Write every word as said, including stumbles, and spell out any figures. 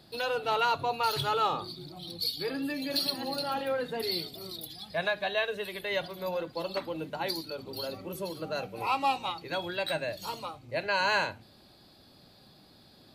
இருந்தாலும் அப்பா அம்மா இருந்தாலும் விருந்துங்கிறது மூணு நாளையோட சரி. ஏன்னா கல்யாணம் செய்துக்கிட்ட எப்பவுமே ஒரு பிறந்த பொண்ணு தாய் வீட்டுல இருக்க கூடாது, புருஷ வீட்டுல தான் இருக்கணும். ஆமா ஆமா, இதான் உள்ள கதை. ஆமா, ஏன்னா